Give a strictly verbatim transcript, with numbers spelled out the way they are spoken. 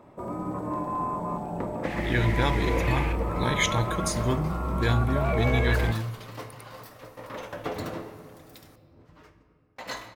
Ihren Werbeetat gleich stark kürzen würden, wären wir weniger genervt.